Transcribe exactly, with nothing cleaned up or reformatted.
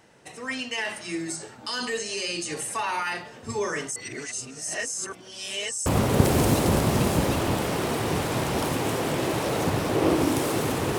Three nephews under the age of five who are in yes.